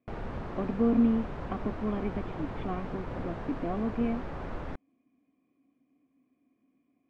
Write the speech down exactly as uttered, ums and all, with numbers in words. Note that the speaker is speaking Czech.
odborných a popularizačních článků v oblasti teologie,